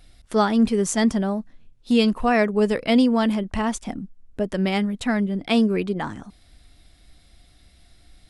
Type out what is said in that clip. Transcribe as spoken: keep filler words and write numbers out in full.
Flying to the sentinel, he inquired whether anyone had passed him, but the man returned an angry denial.